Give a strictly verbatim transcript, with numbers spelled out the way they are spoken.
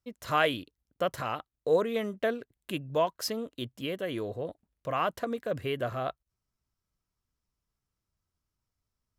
Thai तथा oriental किक्बाक्सिङ्ग् इत्येतयोः प्राथमिकभेदः